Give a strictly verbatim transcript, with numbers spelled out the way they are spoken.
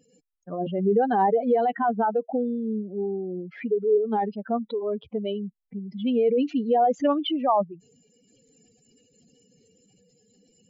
Ela já é milionária e ela é casada com o filho do Leonardo, que é cantor, que também tem muito dinheiro, enfim, e ela é extremamente jovem.